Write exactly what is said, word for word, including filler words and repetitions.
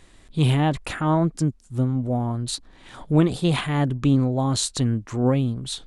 He had counted them once, when he had been lost in dreams.